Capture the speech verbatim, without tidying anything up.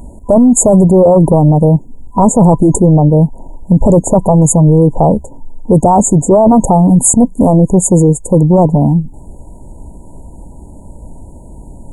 Then shall the dear old grandmother also help you to remember, and put a check on this unruly part. With that she drew out my tongue and snipped me on with her scissors till the blood ran.